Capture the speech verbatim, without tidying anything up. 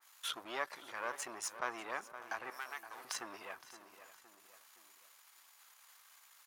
Zubiak garatzen ez badira, harremanak ahultzen dira.